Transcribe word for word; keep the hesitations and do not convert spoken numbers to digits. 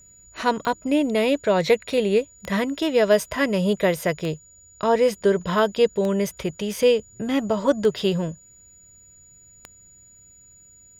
हम अपने नए प्रोजेक्ट के लिए धन की व्यवस्था नहीं कर सके और इस दुर्भाग्यपूर्ण स्थिति से मैं बहुत दुखी हूँ।